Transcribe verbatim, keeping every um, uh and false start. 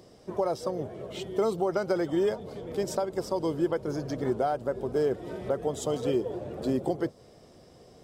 Um coração transbordante de alegria, que a gente sabe que essa rodovia vai trazer dignidade, vai poder dar condições de, de competir.